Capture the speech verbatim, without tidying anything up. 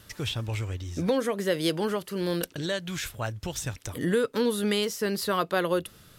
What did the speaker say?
Cochin, bonjour Élise. Bonjour Xavier, bonjour tout le monde. La douche froide pour certains. Le onze mai, ce ne sera pas le retour